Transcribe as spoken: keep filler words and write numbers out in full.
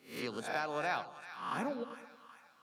Hey, let's battle it out. I don't want